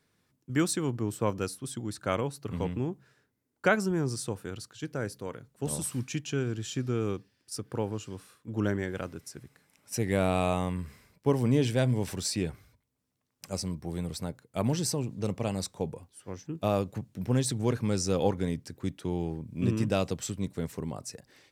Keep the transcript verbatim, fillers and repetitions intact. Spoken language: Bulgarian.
Бил си в Белослав детството, си го изкарал, страхотно. Mm-hmm. Как замина за София? Разкажи тази история. Какво oh. се случи, че реши да се пробваш в големия град, дето се вика? Сега, първо, ние живеем в Русия. Аз съм половин руснак. А може ли само да направя една скоба? А, понеже си говорихме за органите, които не ти дават абсолютно никаква информация.